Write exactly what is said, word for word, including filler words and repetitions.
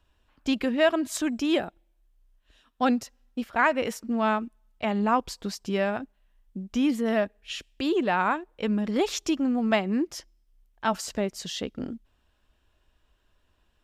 Die gehören zu dir. Und die Frage ist nur, erlaubst du es dir, diese Spieler im richtigen Moment aufs Feld zu schicken?